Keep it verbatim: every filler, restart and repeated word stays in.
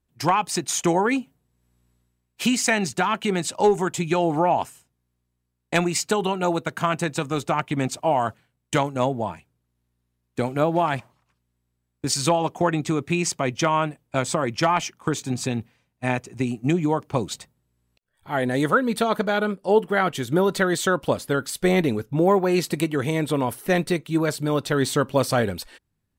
drops its story, he sends documents over to Yoel Roth, and we still don't know what the contents of those documents are. Don't know why. Don't know why. This is all according to a piece by John, uh, sorry, Josh Christensen at the New York Post. All right, now you've heard me talk about them. Old Grouch's military surplus. They're expanding with more ways to get your hands on authentic U S military surplus items.